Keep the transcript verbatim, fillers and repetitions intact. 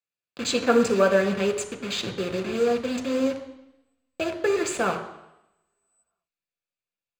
Did she come to Wuthering Heights because she hated you like I do? Think for yourself.